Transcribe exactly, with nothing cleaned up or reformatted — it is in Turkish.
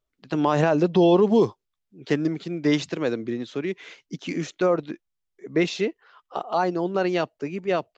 Dedim herhalde doğru bu. Kendiminkini değiştirmedim birinci soruyu. iki, üç, dört, beşi aynı onların yaptığı gibi yaptım.